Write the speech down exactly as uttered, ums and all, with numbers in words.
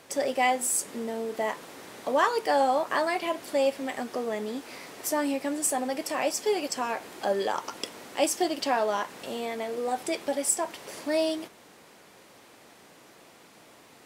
To let you guys know that a while ago, I learned how to play from my Uncle Lenny. The song Here Comes the Sun on the guitar. I used to play the guitar a lot. I used to play the guitar a lot, and I loved it, but I stopped playing